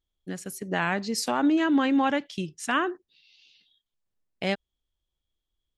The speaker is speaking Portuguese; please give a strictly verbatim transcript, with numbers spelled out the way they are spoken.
nessa cidade, só a minha mãe mora aqui, sabe?